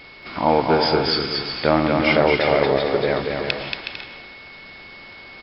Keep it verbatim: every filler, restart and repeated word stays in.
All of this is done in the shallow tide water down.